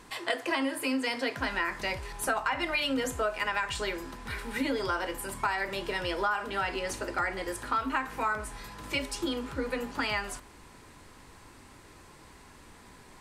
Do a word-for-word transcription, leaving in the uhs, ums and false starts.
That kind of seems anticlimactic. So I've been reading this book and I've actually really love it. It's inspired me, given me a lot of new ideas for the garden. It is Compact Farms, fifteen Proven Plans